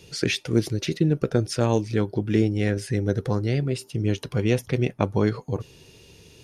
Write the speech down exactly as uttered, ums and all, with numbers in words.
Существует значительный потенциал для углубления взаимодополняемости между повестками обоих органов.